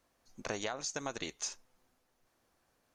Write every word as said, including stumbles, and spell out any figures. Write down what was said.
Reials de Madrid.